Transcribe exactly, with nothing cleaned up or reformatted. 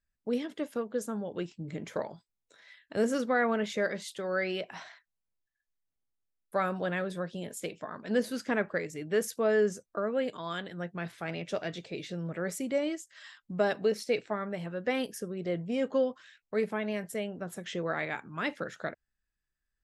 we have to focus on what we can control. And this is where I want to share a story from when I was working at State Farm. And this was kind of crazy. This was early on in like my financial education literacy days, but with State Farm, they have a bank. So we did vehicle refinancing. That's actually where I got my first credit